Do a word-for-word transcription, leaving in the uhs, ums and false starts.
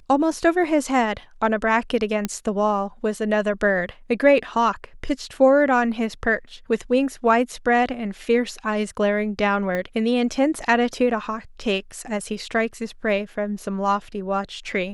Almost over his head, on a bracket against the wall, was another bird, a great hawk, pitched forward on his perch, with wings widespread and fierce eyes glaring downward, in the intense attitude a hawk takes as he strikes his prey from some lofty watch tree.